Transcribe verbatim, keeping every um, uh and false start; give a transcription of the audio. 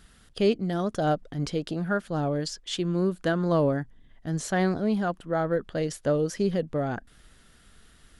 Kate knelt up, and taking her flowers, she moved them lower, and silently helped Robert place those he had brought.